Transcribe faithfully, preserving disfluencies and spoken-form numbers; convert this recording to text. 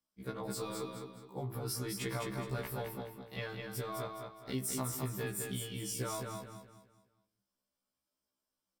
You can also obviously check out the platform, and uh, it's something that is um,